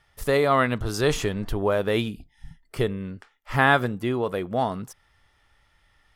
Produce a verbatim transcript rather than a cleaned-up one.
if they are in a position to where they can have and do what they want,